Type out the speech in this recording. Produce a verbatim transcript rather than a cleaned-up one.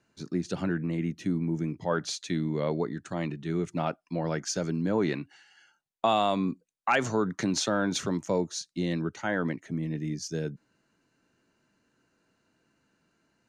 at least one hundred eighty-two moving parts to uh, what you're trying to do, if not more like seven million. Um, I've heard concerns from folks in retirement communities that